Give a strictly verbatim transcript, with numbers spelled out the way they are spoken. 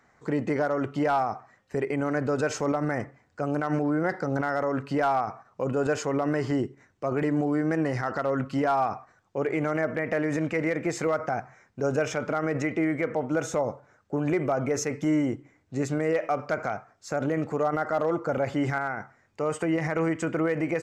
कृति का रोल किया। फिर इन्होंने दो हज़ार सोलह में कंगना मूवी में कंगना का रोल किया और दो हज़ार सोलह में ही पगड़ी मूवी में नेहा का रोल किया। और इन्होंने अपने टेलीविज़न करियर की शुरुआत दो हज़ार सत्रह में जी टीवी के पॉपुलर शो कुंडली भाग्य से की, जिसमें ये अब तक सरलिन खुराना का रोल कर रही हैं। दोस्तों ये है रूही चतुर्वेदी के